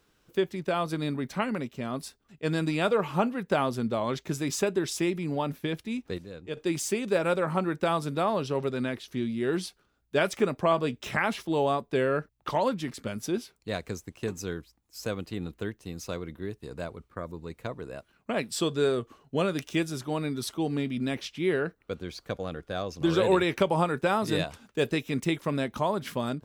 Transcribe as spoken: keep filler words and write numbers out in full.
fifty thousand dollars in retirement accounts, and then the other one hundred thousand dollars, because they said they're saving one hundred fifty thousand dollars. They did. If they save that other one hundred thousand dollars over the next few years, that's going to probably cash flow out their college expenses. Yeah, because the kids are seventeen and thirteen, so I would agree with you. That would probably cover that. Right. So the one of the kids is going into school maybe next year. But there's a couple hundred thousand There's already, already a couple hundred thousand yeah. that they can take from that college fund.